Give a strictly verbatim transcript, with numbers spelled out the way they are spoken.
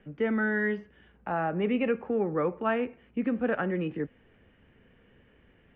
dimmers, uh, maybe get a cool rope light. You can put it underneath your